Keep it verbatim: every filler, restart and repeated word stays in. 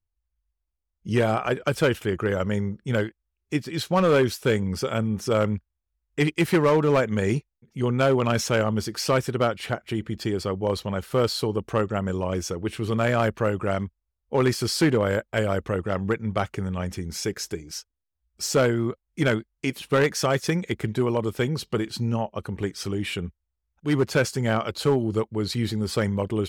Yeah, I, I totally agree. I mean, you know, it's it's one of those things, and um, if, if you're older like me, you'll know when I say I'm as excited about ChatGPT as I was when I first saw the program Eliza, which was an A I program, or at least a pseudo A I program written back in the nineteen sixties. So, you know, it's very exciting. It can do a lot of things, but it's not a complete solution. We were testing out a tool that was using the same model as